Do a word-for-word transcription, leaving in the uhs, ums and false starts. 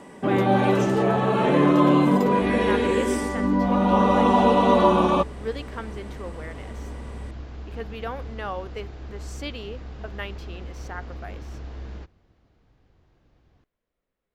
This sense really comes into awareness, because we don't know that the city of nineteen is sacrifice.